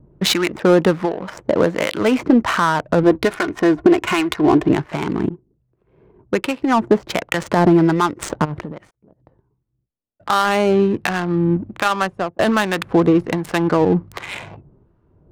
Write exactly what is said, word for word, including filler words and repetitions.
She went through a divorce that was at least in part over differences when it came to wanting a family. We're kicking off this chapter starting in the months after that split. I um, found myself in my mid-forties and single.